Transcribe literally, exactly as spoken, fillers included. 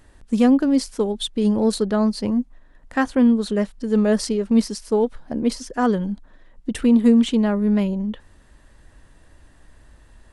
The younger Miss Thorpes being also dancing, Catherine was left to the mercy of Missus Thorpe and Missus Allen, between whom she now remained.